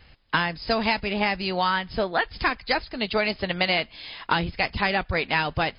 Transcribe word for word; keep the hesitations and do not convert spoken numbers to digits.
I'm so happy to have you on. So let's talk. Jeff's going to join us in a minute. Uh, he's got tied up right now, but